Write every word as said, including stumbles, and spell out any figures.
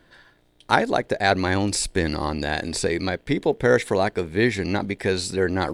I'd like to add my own spin on that and say, my people perish for lack of vision, not because they're not